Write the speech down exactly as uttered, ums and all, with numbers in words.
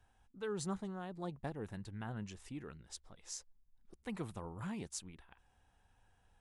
There's nothing I'd like better than to manage a theater in this place. But think of the riots we'd have.